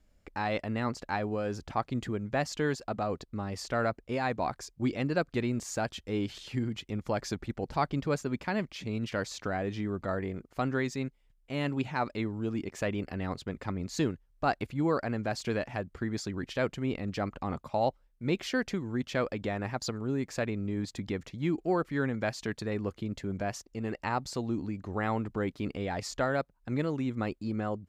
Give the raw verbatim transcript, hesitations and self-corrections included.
I announced I was talking to investors about my startup A I Box. We ended up getting such a huge influx of people talking to us that we kind of changed our strategy regarding fundraising, and we have a really exciting announcement coming soon. But if you were an investor that had previously reached out to me and jumped on a call, make sure to reach out again. I have some really exciting news to give to you, or if you're an investor today looking to invest in an absolutely groundbreaking A I startup, I'm going to leave my email